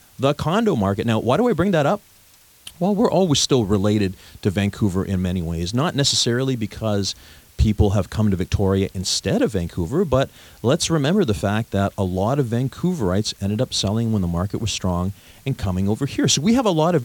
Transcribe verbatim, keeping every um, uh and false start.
The condo market. Now, why do I bring that up? Well, we're always still related to Vancouver in many ways, not necessarily because people have come to Victoria instead of Vancouver, but let's remember the fact that a lot of Vancouverites ended up selling when the market was strong and coming over here. So we have a lot of